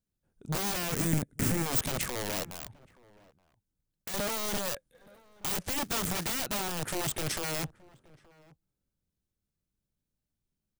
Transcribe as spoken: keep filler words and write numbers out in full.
They are in cruise control right now. And then, I think they forgot they were in cruise control.